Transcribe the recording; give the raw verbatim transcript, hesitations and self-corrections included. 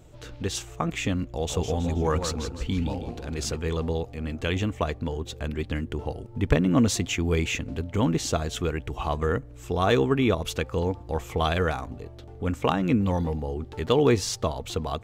This function also only works in the P mode and is available in intelligent flight modes and return to home. Depending on the situation, the drone decides whether to hover, fly over the obstacle, or fly around it. When flying in normal mode, it always stops about